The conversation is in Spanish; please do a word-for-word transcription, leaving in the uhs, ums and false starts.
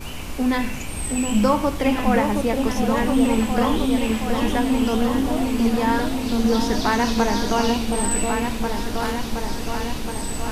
unas dos o tres horas así a cocinar un montón, quizás un domingo, y ya lo separas para todas las, para todas las, para todas las, para todas las, para todas las.